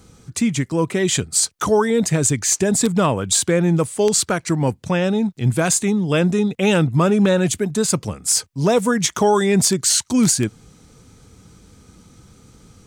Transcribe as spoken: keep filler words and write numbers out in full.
Strategic locations. Corient has extensive knowledge spanning the full spectrum of planning, investing, lending, and money management disciplines. Leverage Corient's exclusive